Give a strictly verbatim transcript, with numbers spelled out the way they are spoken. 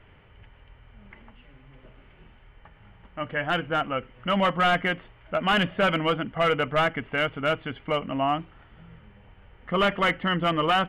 Okay, how does that look? No more brackets. That minus seven wasn't part of the brackets there, so that's just floating along. Collect like terms on the left.